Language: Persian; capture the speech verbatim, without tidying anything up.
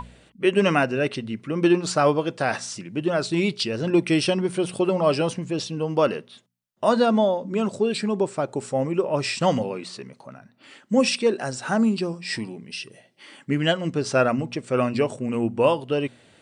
بدون مدرک دیپلم، بدون سوابق تحصیلی، بدون اصلا هیچی، اصلا لوکیشن بفرست، خودمون آژانس میفرستیم دنبالت. آدما میان خودشونو با فک و فامیل و آشنا مقایسه میکنن. مشکل از همینجا شروع میشه. میبینن اون پسرعمو که فلانجا خونه و باغ داره،